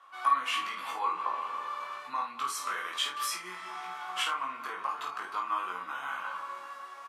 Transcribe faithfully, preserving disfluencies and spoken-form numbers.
Am ieșit din hol, m-am dus pe recepție și am întrebat-o pe doamna Lemaire.